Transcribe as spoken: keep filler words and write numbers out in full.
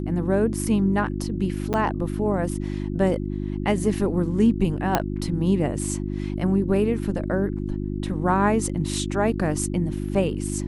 and the road seemed not to be flat before us, but as if it were leaping up to meet us, and we waited for the earth to rise and strike us in the face.